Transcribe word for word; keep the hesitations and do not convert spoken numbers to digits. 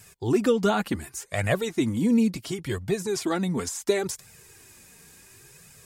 legal documents, and everything you need to keep your business running with Stamps.